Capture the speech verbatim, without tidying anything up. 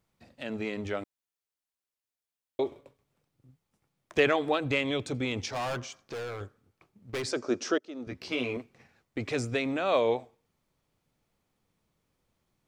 and the injunction. So they don't want Daniel to be in charge. They're basically tricking the king because they know